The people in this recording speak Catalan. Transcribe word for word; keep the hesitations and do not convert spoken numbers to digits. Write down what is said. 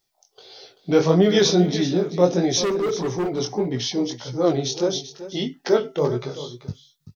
De família senzilla, va tenir sempre profundes conviccions catalanistes i catòliques.